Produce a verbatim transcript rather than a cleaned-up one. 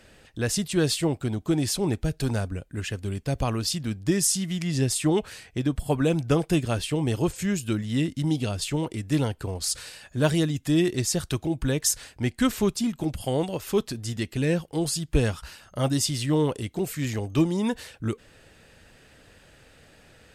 La situation que nous connaissons n'est pas tenable. Le chef de l'État parle aussi de décivilisation et de problèmes d'intégration, mais refuse de lier immigration et délinquance. La réalité est certes complexe, mais que faut-il comprendre ? Faute d'idées claires, on s'y perd. Indécision et confusion dominent. Le